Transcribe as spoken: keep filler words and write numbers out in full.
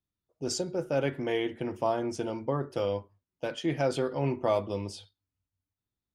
The sympathetic maid confides in Umberto that she has her own problems.